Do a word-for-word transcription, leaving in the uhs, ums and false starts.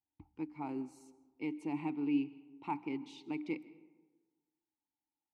because it's a heavily packaged, like